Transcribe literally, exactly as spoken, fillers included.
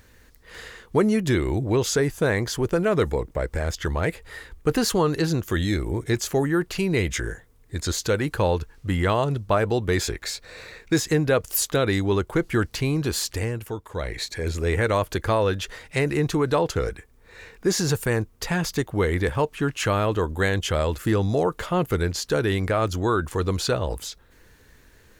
When you do, we'll say thanks with another book by Pastor Mike, but this one isn't for you, it's for your teenager. It's a study called Beyond Bible Basics. This in-depth study will equip your teen to stand for Christ as they head off to college and into adulthood. This is a fantastic way to help your child or grandchild feel more confident studying God's Word for themselves.